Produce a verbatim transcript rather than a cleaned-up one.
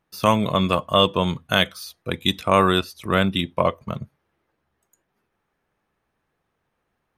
Song on the album "X" by guitarist Randy Bachman.